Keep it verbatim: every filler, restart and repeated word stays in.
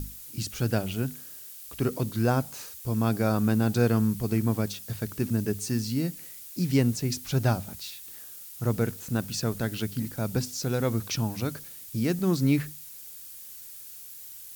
i sprzedaży, który od lat pomaga menadżerom podejmować efektywne decyzje i więcej sprzedawać. Robert napisał także kilka bestsellerowych książek i jedną z nich